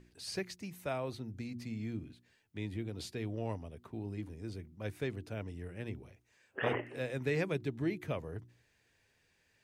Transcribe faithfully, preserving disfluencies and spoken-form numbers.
sixty thousand B T Us means you're going to stay warm on a cool evening. This is a, my favorite time of year anyway. But, and they have a debris cover